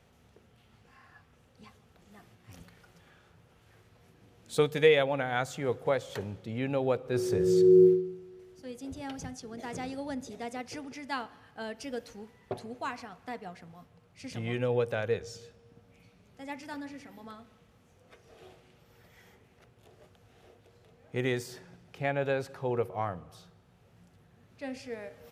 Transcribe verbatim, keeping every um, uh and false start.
So today I want to ask you a question. Do you know what this is? 所以今天我想请问大家一个问题，大家知不知道呃这个图图画上代表什么？是什么 ？Do you know what that is? 大家知道那是什么吗？ It is Canada's coat of arms. 这是